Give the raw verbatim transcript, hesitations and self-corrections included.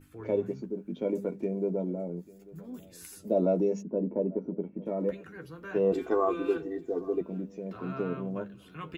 cariche superficiali partendo dalla, nice. dalla densità di carica superficiale che è ricavabile utilizzando le condizioni contorno. No, no,